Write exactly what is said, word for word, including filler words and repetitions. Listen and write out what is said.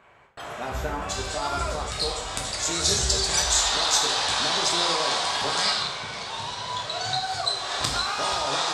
Now Sharma with five on the clock. Sees it, attacks, wants it. Numbers the other way. Bryant.